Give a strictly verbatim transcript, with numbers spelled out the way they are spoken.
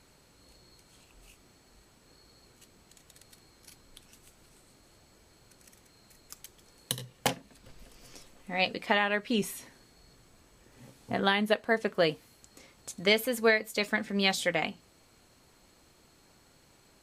All right, we cut out our piece. It lines up perfectly. This is where it's different from yesterday.